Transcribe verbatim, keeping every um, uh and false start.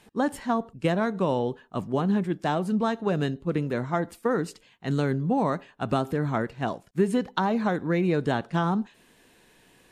Let's help get our goal of one hundred thousand Black women putting their hearts first and learn more about their heart health. Visit i heart radio dot com.